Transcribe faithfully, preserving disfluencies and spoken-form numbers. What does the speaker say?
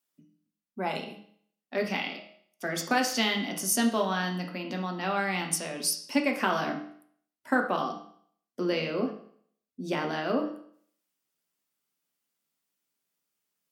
Ready. Okay. First question. It's a simple one. The Queendom will know our answers. Pick a color. Purple, blue, yellow,